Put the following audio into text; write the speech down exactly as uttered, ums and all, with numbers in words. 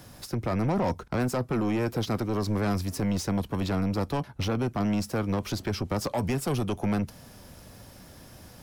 z tym planem o rok. A więc apeluję, też dlatego rozmawiałem z wiceministrem odpowiedzialnym za to, żeby pan minister no, przyspieszył pracę. Obiecał, że dokument